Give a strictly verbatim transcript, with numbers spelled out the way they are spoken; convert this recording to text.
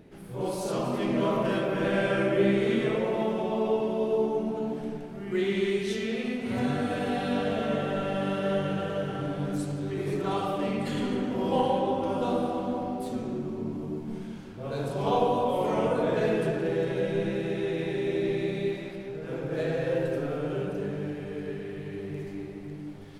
For something of their very own, reaching hands with nothing to hold on to, but hope for a better day, a better day.